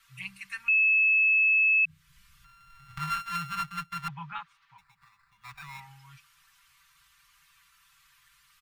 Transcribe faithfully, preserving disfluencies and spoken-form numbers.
Dzięki temu tego bogactwo po prostu, na to